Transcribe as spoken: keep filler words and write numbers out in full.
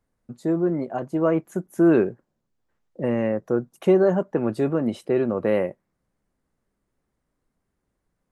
十分に味わいつつ、えっと、経済発展も十分にしているので、